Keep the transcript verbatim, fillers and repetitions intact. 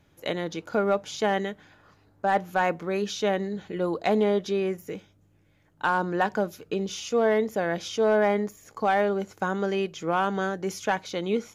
energy, corruption, bad vibration, low energies, um, lack of insurance or assurance, quarrel with family, drama, distraction. You